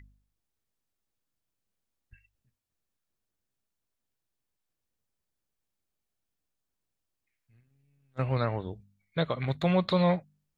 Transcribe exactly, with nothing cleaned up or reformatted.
なるほど、なるほど。なんか、もともとの